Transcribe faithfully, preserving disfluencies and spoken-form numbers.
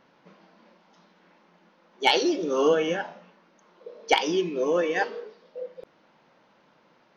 Nhảy người á, chạy người á.